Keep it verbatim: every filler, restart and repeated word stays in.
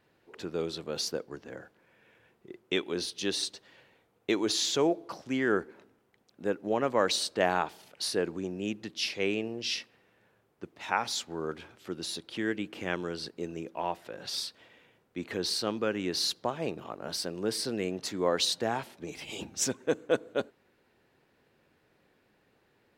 to those of us that were there. It was just, it was so clear that one of our staff said we need to change the password for the security cameras in the office because somebody is spying on us and listening to our staff meetings.